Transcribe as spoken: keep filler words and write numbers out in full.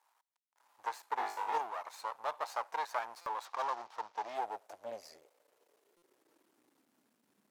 Després de graduar-se, va passar tres anys a l'Escola d'Infanteria de Tbilisi.